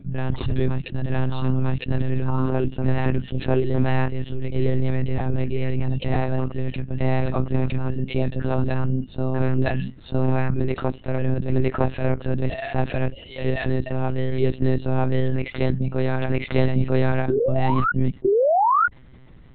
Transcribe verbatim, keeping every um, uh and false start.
Branschen marknader annan marknader har som är som följer med det så det gäller med de avvägningarna kräver och ökar på det och ökar kvaliteten av den så under så men det kostar och det kostar också det för att just nu så har vi just nu så har vi extremt mycket att göra extremt mycket att göra och det är jättemycket